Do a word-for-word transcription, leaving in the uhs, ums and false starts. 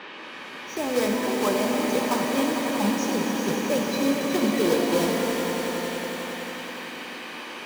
现任中国人民解放军重庆警备区政治委员。